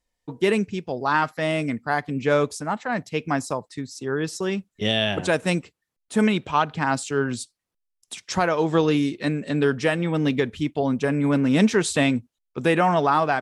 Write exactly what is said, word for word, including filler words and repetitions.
getting people laughing and cracking jokes and not trying to take myself too seriously. Yeah. Which I think too many podcasters try to overly, and, and they're genuinely good people and genuinely interesting, but they don't allow that